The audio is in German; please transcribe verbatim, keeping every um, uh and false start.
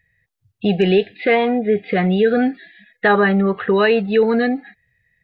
Die Belegzellen sezernieren dabei nur Chloridionen,